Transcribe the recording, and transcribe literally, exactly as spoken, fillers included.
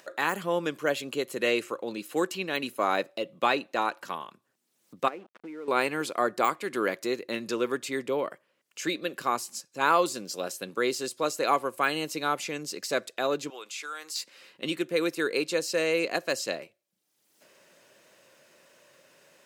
At-home impression kit today for only fourteen ninety-five at Byte dot com. Byte clear liners are doctor-directed and delivered to your door. Treatment costs thousands less than braces, plus they offer financing options, accept eligible insurance, and you could pay with your H S A, F S A.